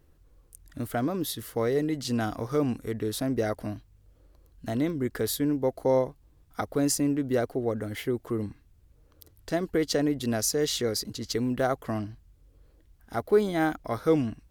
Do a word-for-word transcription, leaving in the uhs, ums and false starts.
Mframa musifoɔ no gyina ɔha mu aduɔson baako. Na ne mmirikasu no bɔkɔ akwansin du baako wɔ dɔnhwere kurom. Temperature no gyina celsius nkyekyɛmu du akron. Akonnwa ɔha mu